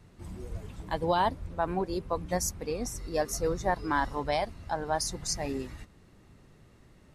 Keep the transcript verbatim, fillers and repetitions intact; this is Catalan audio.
Eduard va morir poc després i el seu germà Robert el va succeir.